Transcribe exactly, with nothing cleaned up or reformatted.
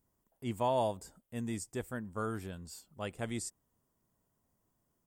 evolved in these different versions? Like, have you